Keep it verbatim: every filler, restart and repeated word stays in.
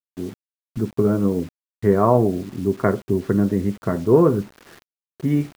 do plano real do, do Fernando Henrique Cardoso, que